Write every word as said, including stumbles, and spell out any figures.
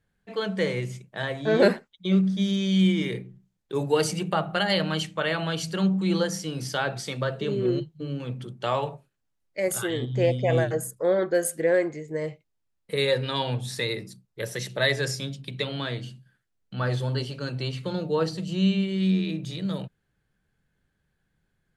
Acontece. Aí eu Aham. tenho que. Eu gosto de ir pra praia, mas praia mais tranquila, assim, sabe? Sem bater Sim, muito e tal. é assim, tem Aí. aquelas ondas grandes, né? É, não, cê- essas praias assim de que tem umas, umas ondas gigantescas, eu não gosto de, de ir, não.